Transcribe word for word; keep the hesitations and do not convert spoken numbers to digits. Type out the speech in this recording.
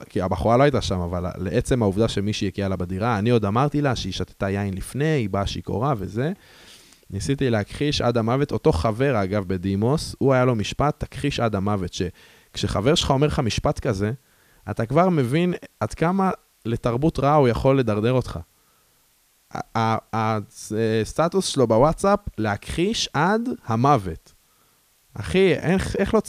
כי הבחורה לא הייתה שם, אבל לעצם העובדה שמישהי הגיעה לה בדירה, אני עוד אמרתי לה שהיא שתתה יין לפני, היא באה שיקורה וזה. ניסיתי להכחיש עד המוות, אותו חבר אגב בדימוס, הוא היה לו משפט, תכחיש עד המוות, שכשחבר שלך אומר לך משפט כזה, אתה כבר מבין עד כמה לתרבות רעה הוא יכול לדרדר אותך. הסטטוס שלו בוואטסאפ, להכחיש עד המוות. אחי, איך, איך לא,